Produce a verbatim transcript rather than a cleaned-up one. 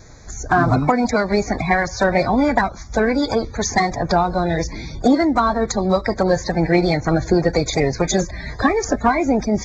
Um, mm-hmm. According to a recent Harris survey, only about thirty-eight percent of dog owners even bother to look at the list of ingredients on the food that they choose, which is kind of surprising considering